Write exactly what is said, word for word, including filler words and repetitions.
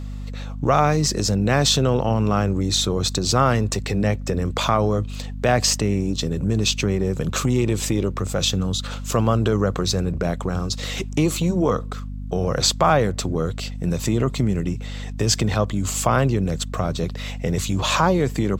Rise is a national online resource designed to connect and empower backstage and administrative and creative theater professionals from underrepresented backgrounds. If you work or aspire to work in the theater community, this can help you find your next project. And if you hire theater